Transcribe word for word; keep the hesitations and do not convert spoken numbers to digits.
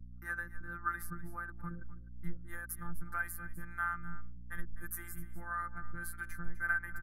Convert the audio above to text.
Yeah, that's the really simple way to put it. Yeah, it's not invasive and um, and it, it's easy for a person to track that I need to